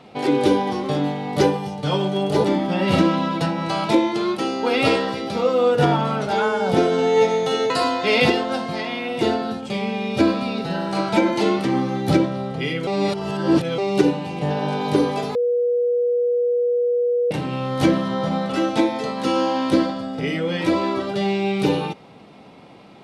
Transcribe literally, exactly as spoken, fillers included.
No more pain when we put our lives in the hands of Jesus. Here we He will